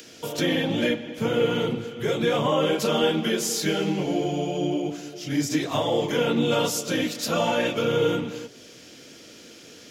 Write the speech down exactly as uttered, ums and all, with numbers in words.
Auf den Lippen gönn dir heute ein bisschen Ruhe. Schließ die Augen, lass dich treiben.